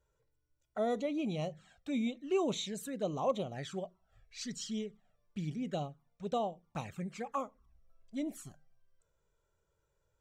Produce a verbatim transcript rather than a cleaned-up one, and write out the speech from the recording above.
而这一年对于六十岁的老者来说，是其比例的不到百分之二，因此